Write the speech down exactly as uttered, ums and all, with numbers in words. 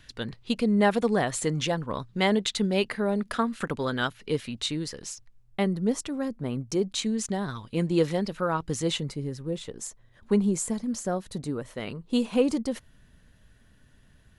husband, he can nevertheless, in general, manage to make her uncomfortable enough if he chooses. And Mister Redmain did choose now, in the event of her opposition to his wishes. When he set himself to do a thing, he hated to